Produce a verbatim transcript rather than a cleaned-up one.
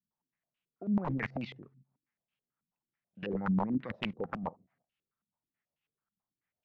como ejercicio del movimiento asíncrono